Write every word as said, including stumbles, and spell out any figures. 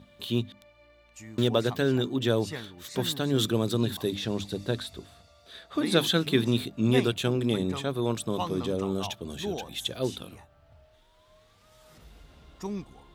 niebagatelny udział w powstaniu zgromadzonych w tej książce tekstów. Choć za wszelkie w nich niedociągnięcia wyłączną odpowiedzialność ponosi oczywiście autor.